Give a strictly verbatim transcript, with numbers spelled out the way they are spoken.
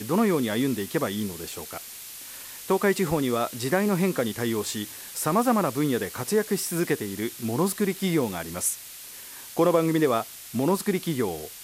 どのように歩んでいけばいいのでしょうか。東海地方には時代の変化に対応し、さまざまな分野で活躍し続けているものづくり企業があります。この番組ではものづくり企業、